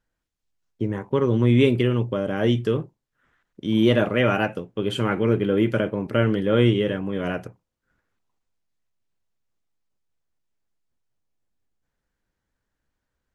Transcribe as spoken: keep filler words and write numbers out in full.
Y me acuerdo muy bien que era uno cuadradito y era re barato, porque yo me acuerdo que lo vi para comprármelo y era muy barato.